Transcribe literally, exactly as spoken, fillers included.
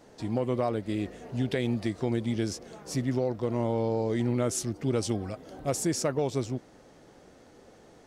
in modo tale che gli utenti, come dire, si rivolgono in una struttura sola. La stessa cosa su